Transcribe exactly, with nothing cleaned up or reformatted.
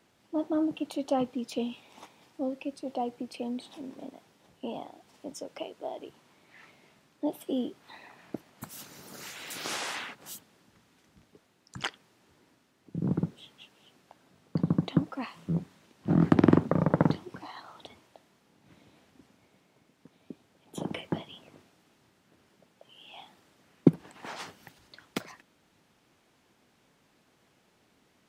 Let Mama get your diaper change. We'll get your diaper changed in a minute. Yeah, it's okay, buddy. Let's eat. Don't cry. Don't cry, Holden. It's okay, buddy. Yeah. Don't cry.